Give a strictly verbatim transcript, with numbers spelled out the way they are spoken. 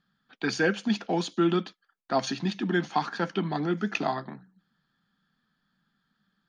Der selbst nicht ausbildet, darf sich nicht über den Fachkräftemangel beklagen.